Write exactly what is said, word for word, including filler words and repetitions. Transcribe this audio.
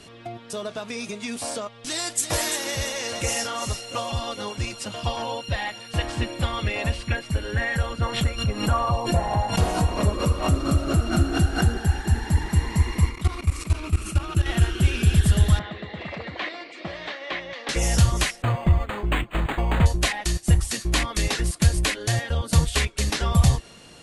It's all about me and you, so let's dance. Get on the floor, no need to hold back. Sexy dominant skirt stilettos, I'm shaking all that. It's all that I need, so I'm get on the floor, no need to hold back. Sexy dominant skirt stilettos, I'm shaking all.